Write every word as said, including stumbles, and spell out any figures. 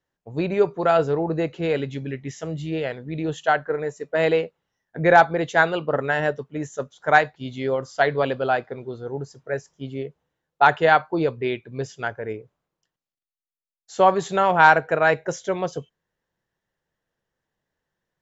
Video पूरा जरूर देखिए, एलिजिबिलिटी समझिए। एंड वीडियो स्टार्ट करने से पहले अगर आप मेरे चैनल पर नए हैं तो प्लीज सब्सक्राइब कीजिए और साइड वाले बेल आइकन को जरूर से प्रेस कीजिए ताकि आप कोई अपडेट मिस ना करें। सर्विस नाउ हायर कर रहा है कस्टमर